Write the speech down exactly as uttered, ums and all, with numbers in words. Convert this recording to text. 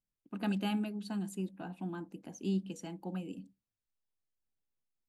Porque a mí también me gustan así, todas románticas y que sean comedia.